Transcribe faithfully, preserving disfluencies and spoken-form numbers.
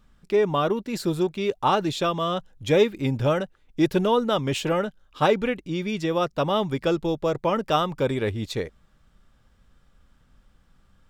કે મારુતિ સુઝુકી આ દિશામાં જૈવ ઇંધણ, ઇથનોલના મિશ્રણ, હાઇબ્રિડ ઇવી જેવા તમામ વિકલ્પો પર પણ કામ કરી રહી છે.